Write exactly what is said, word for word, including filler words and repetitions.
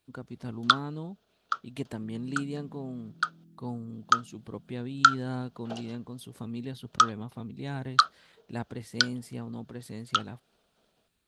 un capital humano y que también lidian con, con, con su propia vida, con, lidian con su familia, sus problemas familiares, la presencia o no presencia de la